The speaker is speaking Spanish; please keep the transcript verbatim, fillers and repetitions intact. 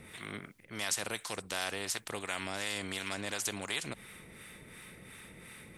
mm, me hace recordar ese programa de Mil Maneras de Morir, ¿no?